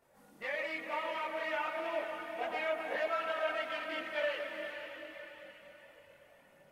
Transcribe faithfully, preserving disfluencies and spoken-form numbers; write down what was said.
ਜਿਹੜੀ ਕੌਮ ਆਪਣੇ ਆਪ ਨੂੰ ਵੱਡੇ ਸੇਵਾ